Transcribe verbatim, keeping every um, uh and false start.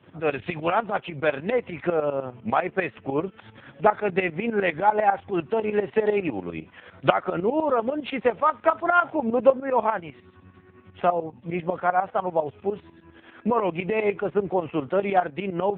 Siguranța cibernetică, mai pe scurt, dacă devin legale ascultările S R I-ului. Dacă nu, rămân și se fac ca până acum, nu domnul Iohannis? Sau nici măcar asta nu v-au spus? Mă rog, ideea e că sunt consultări, iar din nou